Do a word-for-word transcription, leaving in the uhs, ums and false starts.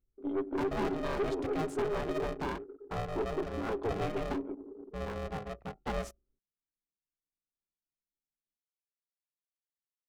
ಎಷ್ಟು ಕೆಲಸ ಮಾಡಿದೆ ಅಂತ